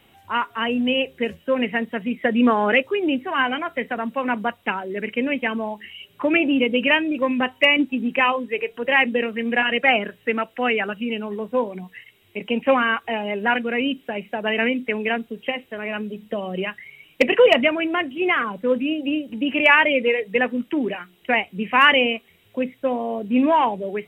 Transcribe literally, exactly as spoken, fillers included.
a, ahimè, persone senza fissa dimora, e quindi insomma la nostra è stata un po' una battaglia, perché noi siamo, come dire, dei grandi combattenti di cause che potrebbero sembrare perse, ma poi alla fine non lo sono, perché insomma eh, Largo Ravizza è stata veramente un gran successo e una gran vittoria, e per cui abbiamo immaginato di, di, di creare de, della cultura, cioè di fare questo di nuovo,